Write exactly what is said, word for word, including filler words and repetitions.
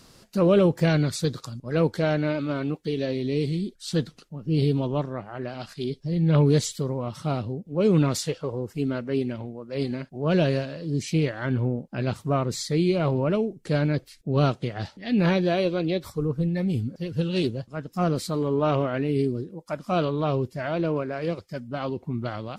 ولو كان صدقا، ولو كان ما نقل إليه صدق وفيه مضرة على أخيه، فإنه يستر أخاه ويناصحه فيما بينه وبينه، ولا يشيع عنه الأخبار السيئة ولو كانت واقعة، لأن هذا أيضا يدخل في النميمة في الغيبة. قد قال صلى الله عليه وقد قال الله تعالى: ولا يغتب بعضكم بعضا.